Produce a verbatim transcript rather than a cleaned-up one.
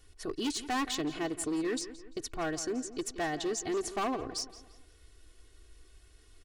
So each faction had its leaders, its partisans, its badges, and its followers.